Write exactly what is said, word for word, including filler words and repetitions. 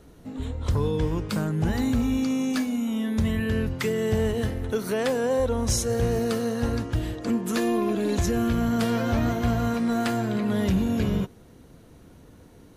होता नहीं मिलके गैरों से दूर जाना नहीं।